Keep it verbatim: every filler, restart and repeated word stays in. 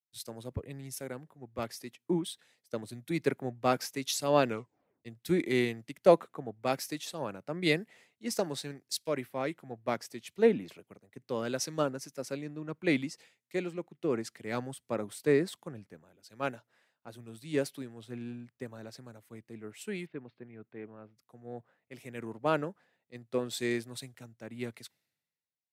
Estamos en Instagram como Backstage U S, estamos en Twitter como Backstage Sabana, en, en TikTok como Backstage Sabana también, y estamos en Spotify como Backstage Playlist. Recuerden que todas las semanas está saliendo una playlist que los locutores creamos para ustedes con el tema de la semana. Hace unos días tuvimos el tema de la semana fue Taylor Swift, hemos tenido temas como el género urbano, entonces nos encantaría que